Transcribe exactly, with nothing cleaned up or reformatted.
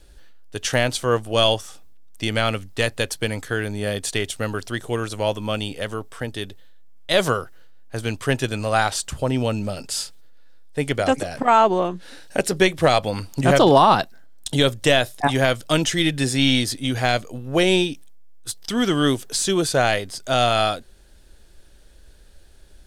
the transfer of wealth, the amount of debt that's been incurred in the United States. Remember, three quarters of all the money ever printed, ever, has been printed in the last twenty-one months. Think about that's that. That's a problem. That's a big problem. You that's have, a lot. You have death. Yeah. You have untreated disease. You have way through the roof suicides, uh,